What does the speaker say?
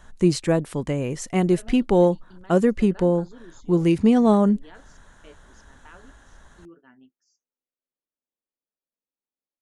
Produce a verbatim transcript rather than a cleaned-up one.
these dreadful days. And if people, other people, will leave me alone,